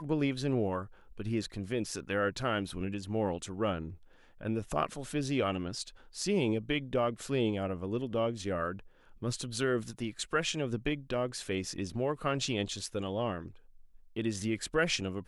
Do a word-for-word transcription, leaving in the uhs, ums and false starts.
believes in war, but he is convinced that there are times when it is moral to run. And the thoughtful physiognomist, seeing a big dog fleeing out of a little dog's yard, must observe that the expression of the big dog's face is more conscientious than alarmed. It is the expression of a